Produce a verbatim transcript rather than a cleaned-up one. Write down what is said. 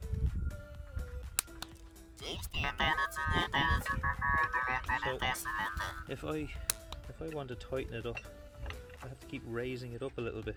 So if I if I want to tighten it up, I have to keep raising it up a little bit.